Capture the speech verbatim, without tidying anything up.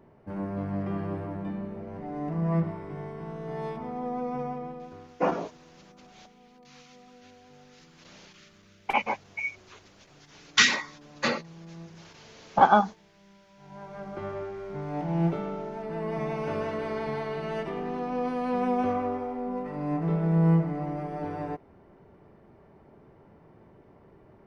Heeh.